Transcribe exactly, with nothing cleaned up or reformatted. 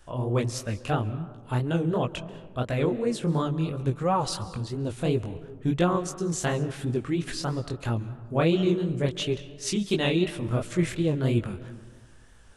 or whence they come, I know not, but they always remind me of the grasshoppers in the fable, who danced and sang through the brief summer to come, wailing and wretched, seeking aid from her thriftier neighbour.